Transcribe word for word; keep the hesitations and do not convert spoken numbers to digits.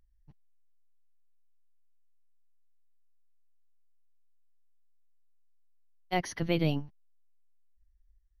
excavating,